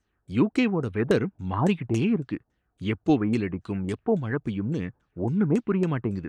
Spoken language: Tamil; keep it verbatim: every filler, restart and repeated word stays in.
யூகேவோட வெதர் மாறிக்கிட்டே இருக்கு. எப்போ வெயில் அடிக்கும், எப்போ மழை பெய்யும்னு ஒண்ணுமே புரிய மாட்டேங்குது.